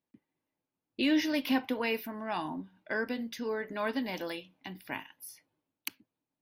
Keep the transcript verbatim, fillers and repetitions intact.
Usually kept away from Rome, Urban toured northern Italy and France.